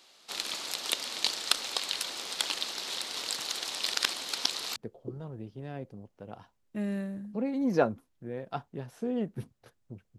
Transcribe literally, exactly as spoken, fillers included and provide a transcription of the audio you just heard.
で、こんなのできないと思ったら、うん、これいいじゃんってね。あ、安いって。